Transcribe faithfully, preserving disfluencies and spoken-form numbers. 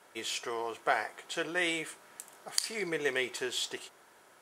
these straws back to leave a few millimeters sticking.